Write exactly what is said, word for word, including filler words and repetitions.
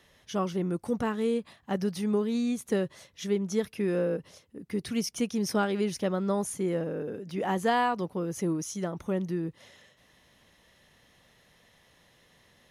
Genre, je vais me comparer à d'autres humoristes. Je vais me dire que, euh, que tous les succès qui me sont arrivés jusqu'à maintenant, c'est euh, du hasard. Donc, euh, c'est aussi un problème de...